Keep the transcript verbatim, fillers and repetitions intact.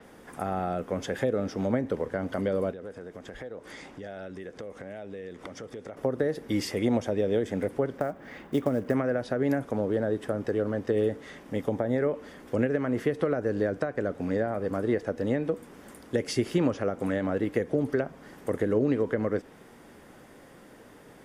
al consejero en su momento, porque han cambiado varias veces de consejero, y al director general del Consorcio de Transportes, y seguimos a día de hoy sin respuesta. Y con el tema de las Sabinas, como bien ha dicho anteriormente mi compañero, poner de manifiesto la deslealtad que la Comunidad de Madrid está teniendo. Le exigimos a la Comunidad de Madrid que cumpla, porque lo único que hemos recibido